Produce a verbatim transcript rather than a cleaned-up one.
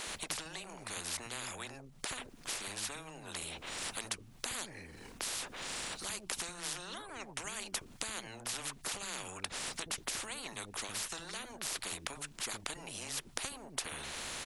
It lingers now in patches only, and bands, like those long bright bands of cloud that train across the landscape of Japanese painters.